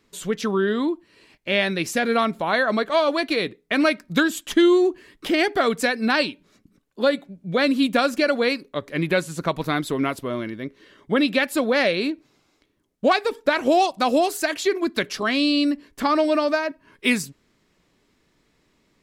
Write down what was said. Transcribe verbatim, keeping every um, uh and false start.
switcheroo and they set it on fire. I'm like, oh, wicked. And like, there's two campouts at night. Like when he does get away, okay, and he does this a couple times, so I'm not spoiling anything. When he gets away, why the, that whole, the whole section with the train tunnel and all that is